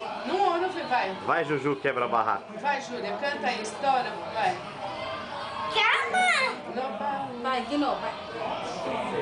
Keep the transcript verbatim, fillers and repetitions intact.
No ombro, vai. Vai, Juju, quebra a barraca. Vai, Júlia, canta aí, estoura, vai. Calma! Vai, de novo, vai.